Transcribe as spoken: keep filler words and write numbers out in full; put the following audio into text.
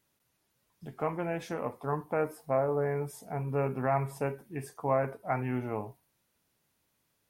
The combination of trumpets, violins and the drum set is quite unusual.